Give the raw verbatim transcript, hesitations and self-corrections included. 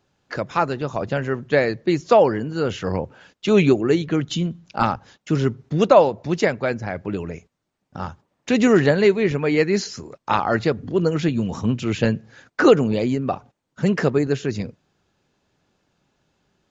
可怕的就好像是在被造人的时候就有了一根筋啊，就是不到不见棺材不流泪啊，这就是人类为什么也得死啊，而且不能是永恒之身，各种原因吧，很可悲的事情。